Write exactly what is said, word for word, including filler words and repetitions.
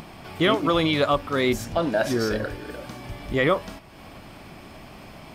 You don't really need to upgrade. It's unnecessary. Your... Yeah, you don't.